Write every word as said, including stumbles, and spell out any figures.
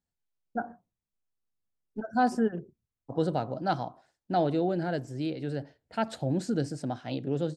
那那他是不是法国？那好，那我就问他的职业，就是他从事的是什么行业？比如说是